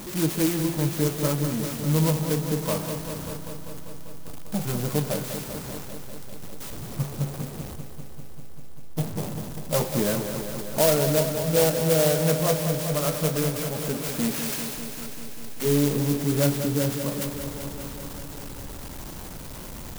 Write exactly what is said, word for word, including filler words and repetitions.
Gostaria de conhecer para o meu nome deve ser pago. Às vezes acontece. É o que é. Olha, na, na, na, na próxima semana sabemos que vão ser difíceis. Eu vou utilizar se quiser.